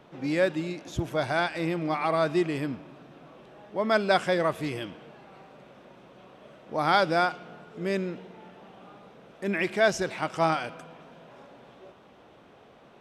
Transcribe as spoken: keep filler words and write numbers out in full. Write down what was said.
بيد سفهائهم وأراذلهم ومن لا خير فيهم. وهذا من انعكاس الحقائق.